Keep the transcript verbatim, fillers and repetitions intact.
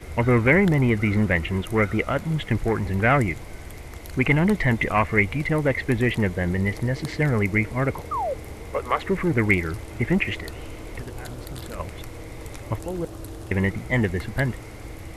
Although very many of these inventions were of the utmost importance and value, we cannot attempt to offer a detailed exposition of them in this necessarily brief article, but must refer the reader, if interested, to the patents themselves, a full list given at the end of this appendix.